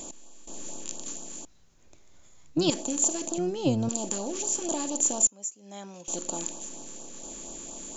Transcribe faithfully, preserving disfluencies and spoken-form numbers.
Нет, танцевать не умею, но мне до ужаса нравится осмысленная музыка.